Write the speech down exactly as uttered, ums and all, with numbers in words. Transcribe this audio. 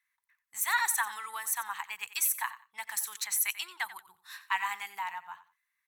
Za a samu ruwan sama haɗe da iska na kaso casa'in da hudu a ranar Laraba.